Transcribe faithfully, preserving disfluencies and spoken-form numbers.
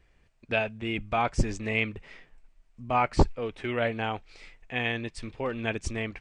that the box is named box zero two right now, and it's important that it's named